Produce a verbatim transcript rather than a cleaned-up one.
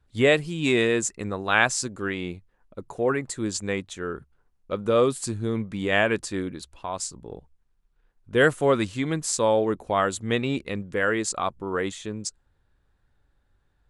Yet he is, in the last degree, according to his nature, of those to whom beatitude is possible. Therefore, the human soul requires many and various operations